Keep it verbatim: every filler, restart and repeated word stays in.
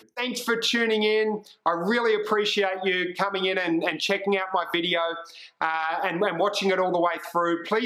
Thanks for tuning in. I really appreciate you coming in and, and checking out my video uh, and, and watching it all the way through. Please